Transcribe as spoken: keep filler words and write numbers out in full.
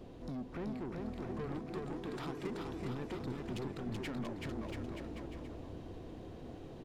ইউক্রেনকে প্রলুব্ধ করতে থাকে নেতাদের যোগদানের জন্য।